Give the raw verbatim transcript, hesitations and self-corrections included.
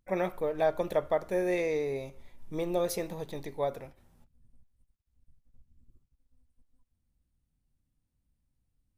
Conozco la contraparte de mil novecientos ochenta y cuatro.